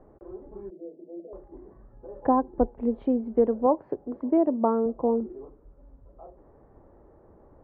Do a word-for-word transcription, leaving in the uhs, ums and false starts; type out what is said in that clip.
Как подключить Sberbox к Сбербанку?